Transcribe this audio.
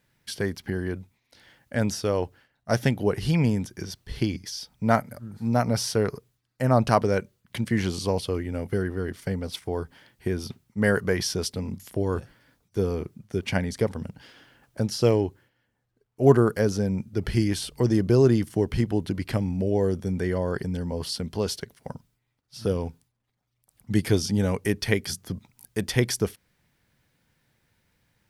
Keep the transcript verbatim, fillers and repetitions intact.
States, period. And so I think what he means is peace, not not necessarily. And on top of that, Confucius is also, you know, very, very famous for his merit-based system for yeah. the the Chinese government. And so order as in the peace or the ability for people to become more than they are in their most simplistic form. So because, you know, it takes the it takes the